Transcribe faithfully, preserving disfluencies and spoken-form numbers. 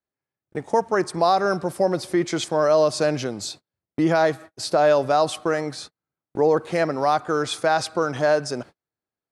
It incorporates modern performance features from our L S engines, Beehive-style valve springs, roller cam and rockers, fast burn heads, and